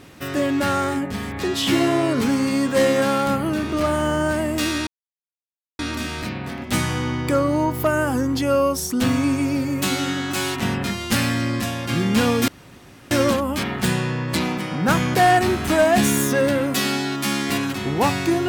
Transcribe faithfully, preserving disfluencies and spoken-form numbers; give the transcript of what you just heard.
If they're not, then surely they are blind. Go find your sleep. You know you're not that impressive, walking